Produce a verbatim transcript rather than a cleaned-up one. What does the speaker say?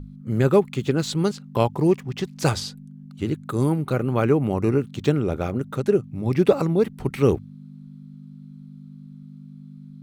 مےٚ گوٚو کچنس منٛز کاکروچ ؤچھتھ ژس ییٚلہ کٲم کرن والیو ماڈیولر کچن لگاونہٕ خٲطرٕ موجودٕ المارِ پھُٹرٲو۔